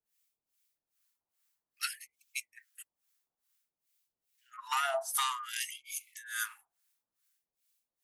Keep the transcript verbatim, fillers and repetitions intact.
والله يا اسطى يعني